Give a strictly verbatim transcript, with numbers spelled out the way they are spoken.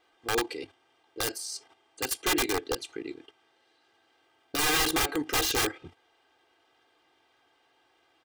Okay, that's that's pretty good. That's pretty good. Now here's my compressor.